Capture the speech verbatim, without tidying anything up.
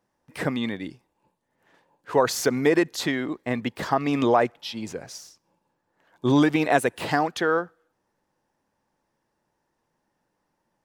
community who are submitted to and becoming like Jesus, living as a counter